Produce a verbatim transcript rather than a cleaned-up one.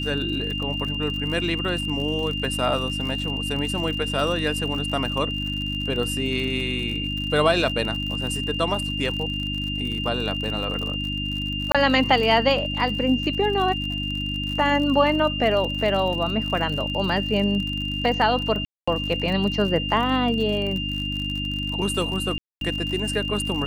el, como por ejemplo el primer libro es muy pesado, se me ha hecho, se me hizo muy pesado, y el segundo está mejor, pero sí, pero vale la pena, o sea, si te tomas tu tiempo y vale la pena, la verdad. Con la mentalidad de al principio no va a estar tan bueno, pero pero va mejorando, o más bien pesado porque, porque tiene muchos detalles. Justo, justo, que te tienes que acostumbrar